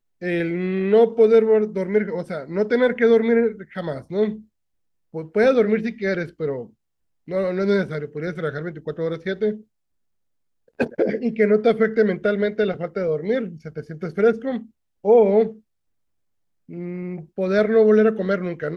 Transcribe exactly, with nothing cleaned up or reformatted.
el no poder vol- dormir, o sea, no tener que dormir jamás, ¿no? Pues puedes dormir si quieres, pero no, no es necesario. Podrías trabajar veinticuatro horas siete y que no te afecte mentalmente la falta de dormir, se te sientes fresco. O mm, poder no volver a comer nunca.